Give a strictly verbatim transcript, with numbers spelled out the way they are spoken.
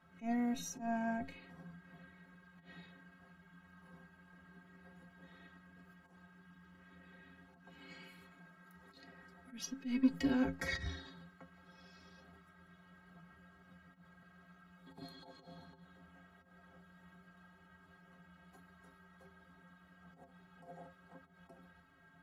Air sac. Where's the baby duck?